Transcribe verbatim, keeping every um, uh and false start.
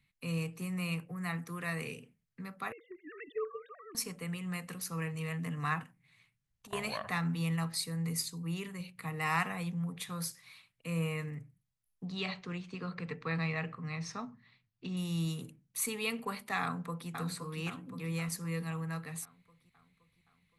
Eh, tiene una altura de, me parece, si no me equivoco, siete mil metros sobre el nivel del mar. Ah, Tienes wow. también la opción de subir, de escalar. Hay muchos em, guías turísticos que te pueden ayudar con eso. Y si bien cuesta un poquito subir, yo ya he subido en alguna ocasión.